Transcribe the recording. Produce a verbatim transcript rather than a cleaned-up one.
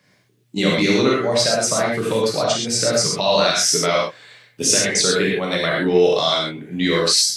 you know, be a little bit more satisfying for folks watching this stuff. So Paul asks about the Second Circuit when they might rule on New York's